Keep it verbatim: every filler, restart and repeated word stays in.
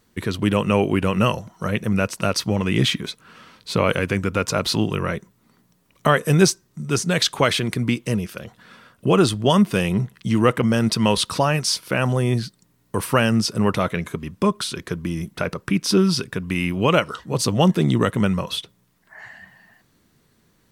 because we don't know what we don't know, right? I mean, that's that's one of the issues. So I, I think that that's absolutely right. All right, and this this next question can be anything. What is one thing you recommend to most clients, families, or friends? And we're talking, it could be books, it could be type of pizzas, it could be whatever. What's the one thing you recommend most?